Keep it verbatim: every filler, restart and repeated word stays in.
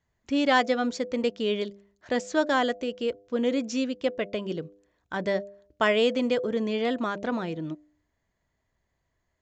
മറാഠി രാജവംശത്തിൻ്റെ കീഴിൽ ഹ്രസ്വകാലത്തേക്ക് പുനരുജ്ജീവിക്കപ്പെട്ടെങ്കിലും അത് പഴയതിൻ്റെ ഒരു നിഴൽ മാത്രമായിരുന്നു.